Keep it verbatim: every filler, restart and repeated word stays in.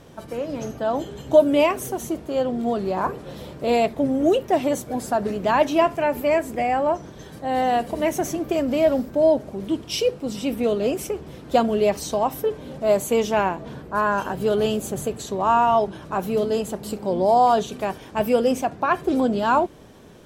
Penha, então, começa a se ter um olhar é, com muita responsabilidade e através dela é, começa a se entender um pouco do tipos de violência que a mulher sofre, é, seja a, a violência sexual, a violência psicológica, a violência patrimonial.